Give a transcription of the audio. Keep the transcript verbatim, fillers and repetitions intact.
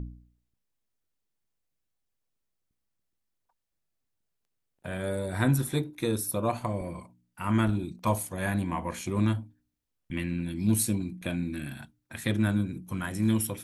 آه، هانز فليك الصراحة عمل طفرة يعني مع برشلونة. من موسم كان آه، آخرنا كنا عايزين نوصل